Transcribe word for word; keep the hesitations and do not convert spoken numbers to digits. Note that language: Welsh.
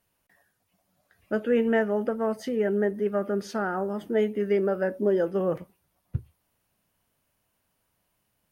Rydw i'n meddwl dy fot ti yn mynd i fod yn sâl os wnei di ddim yfed mwy o ddŵr.